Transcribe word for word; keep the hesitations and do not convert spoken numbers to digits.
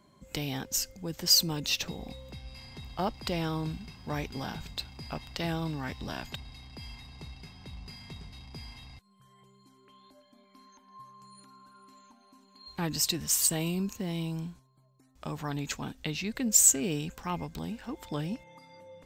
dance with the smudge tool. Up, down, right, left. Up, down, right, left. I just do the same thing over on each one. As you can see, probably, hopefully,